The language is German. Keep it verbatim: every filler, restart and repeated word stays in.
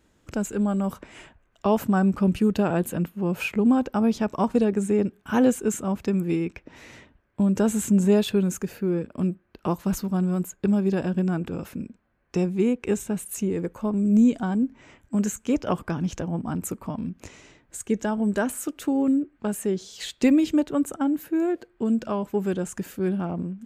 das immer noch auf meinem Computer als Entwurf schlummert. Aber ich habe auch wieder gesehen, alles ist auf dem Weg. Und das ist ein sehr schönes Gefühl und auch was, woran wir uns immer wieder erinnern dürfen. Der Weg ist das Ziel. Wir kommen nie an und es geht auch gar nicht darum, anzukommen. Es geht darum, das zu tun, was sich stimmig mit uns anfühlt und auch, wo wir das Gefühl haben,